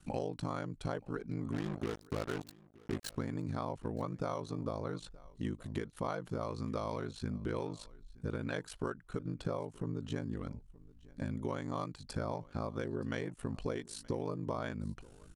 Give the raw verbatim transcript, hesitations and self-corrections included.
old-time typewritten green goods letters explaining how for one thousand dollars you could get five thousand dollars in bills that an expert couldn't tell from the genuine, and going on to tell how they were made from plates stolen by an employee.